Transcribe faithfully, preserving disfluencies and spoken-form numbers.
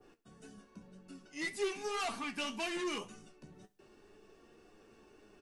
Иди нахуй, долбоёб!